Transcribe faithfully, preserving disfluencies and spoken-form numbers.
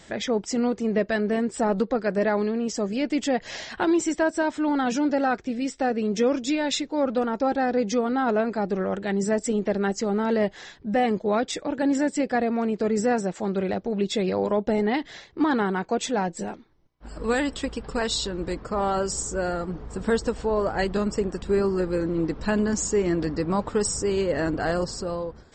și-a obținut independența după căderea Uniunii Sovietice, am insistat să aflu un ajun de la activista din Georgia și coordonatoarea regională în cadrul organizației internaționale Bankwatch, organizație care monitorizează fondurile publice europene, Manana Kocladze. Very tricky question because uh, first of all I don't think that we live in independency and a democracy and I also